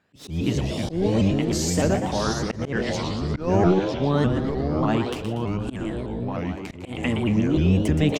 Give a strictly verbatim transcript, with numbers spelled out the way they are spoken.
He is holy and set apart, and there is no one like him. And we need to make